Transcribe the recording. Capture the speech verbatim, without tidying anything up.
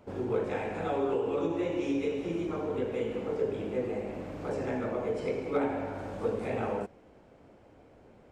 ดูหัวใจถ้าเราหลงรู้ได้ดีเต็มที่ที่เขาควรจะเป็นเขาก็จะบีบได้แรงเพราะฉะนั้นเราก็ไปเช็คว่าคนไข้เรา